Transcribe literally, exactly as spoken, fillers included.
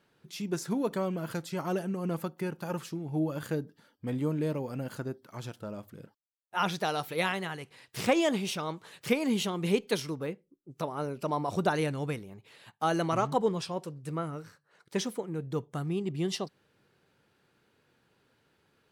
شي، بس هو كمان ما أخذ شي على أنه أنا أفكر بتعرف شو، هو أخذ مليون ليرة وأنا أخذت عشرة آلاف ليرة. عشرة آلاف ليرة يعني عليك. تخيل هشام تخيل هشام بهي التجربة طبعا طبعا مأخوذ عليها نوبل يعني. آه لما راقبوا نشاط الدماغ اكتشفوا انه الدوبامين بينشط